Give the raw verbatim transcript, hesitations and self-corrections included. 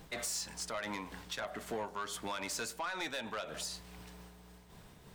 Starting in chapter four, verse one, he says, "Finally then, brothers,